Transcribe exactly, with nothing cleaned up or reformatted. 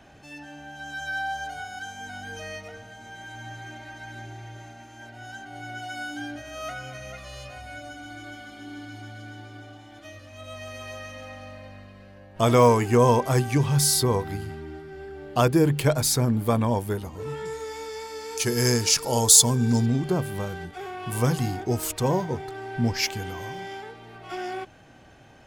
الا یا ایها الساقی ادر کأسا و ناولها، که عشق آسان نمود اول ولی افتاد مشکلات.